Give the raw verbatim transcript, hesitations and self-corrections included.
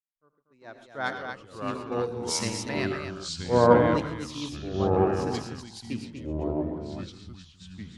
Abstract conceivable in the same manner, or are only conceivable when existence speaks.